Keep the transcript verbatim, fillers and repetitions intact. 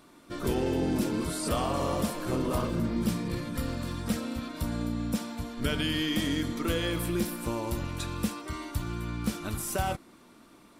Ghosts of Culloden, many bravely fought and sad.